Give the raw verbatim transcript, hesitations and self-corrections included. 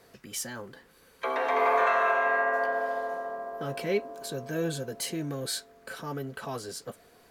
be sound. Okay, so those are the two most common causes of